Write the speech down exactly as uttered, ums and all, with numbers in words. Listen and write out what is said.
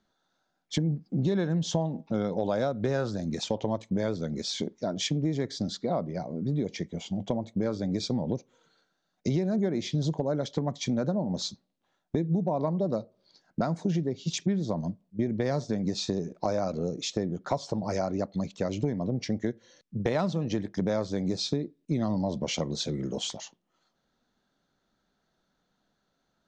Şimdi gelelim son e, olaya, beyaz dengesi, otomatik beyaz dengesi. Yani şimdi diyeceksiniz ki abi ya video çekiyorsun, otomatik beyaz dengesi mi olur? E, yerine göre işinizi kolaylaştırmak için neden olmasın? Ve bu bağlamda da ben Fuji'de hiçbir zaman bir beyaz dengesi ayarı, işte bir custom ayarı yapma ihtiyacı duymadım. Çünkü beyaz öncelikli beyaz dengesi inanılmaz başarılı sevgili dostlar.